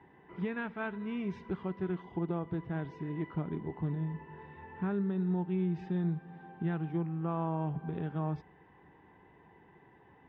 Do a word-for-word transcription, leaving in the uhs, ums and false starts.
یه نفر نیست به خاطر خدا بترسه یه کاری بکنه. هل من مغیث یرجو الله به اغاث